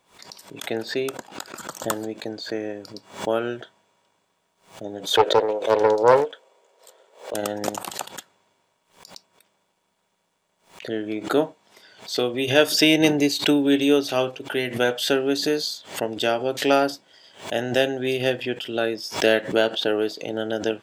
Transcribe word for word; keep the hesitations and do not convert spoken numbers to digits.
you can see, and we can say world, and it's returning hello world, and there we go. So we have seen in these two videos how to create web services from Java class, and then we have utilized that web service in another